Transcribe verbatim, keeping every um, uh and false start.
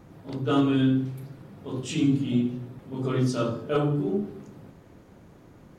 Oddamy odcinki w okolicach Ełku,